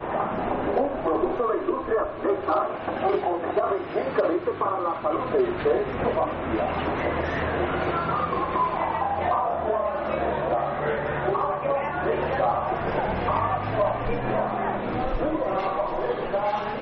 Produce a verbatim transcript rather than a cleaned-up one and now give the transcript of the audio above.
Un producto de industria azteca que contenía benéficamente para la salud de usted y su familia. Agua fresca, agua fresca, agua fresca, agua fresca.